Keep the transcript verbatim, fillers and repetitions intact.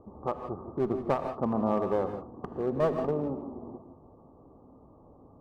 Perhaps there's a bit of fat coming out of there. So it might mean